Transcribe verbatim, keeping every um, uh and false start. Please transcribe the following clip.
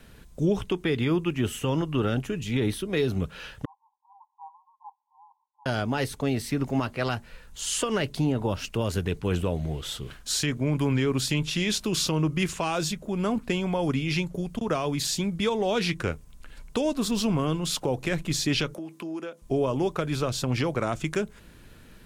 curto período de sono durante o dia, isso mesmo. Mais conhecido como aquela sonequinha gostosa depois do almoço. Segundo o neurocientista, o sono bifásico não tem uma origem cultural e sim biológica. Todos os humanos, qualquer que seja a cultura ou a localização geográfica,